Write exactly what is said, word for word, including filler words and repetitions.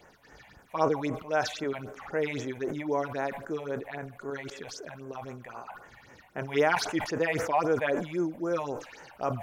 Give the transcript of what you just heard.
Father, we bless you and praise you that you are that good and gracious and loving God. And we ask you today, Father, that you will uh,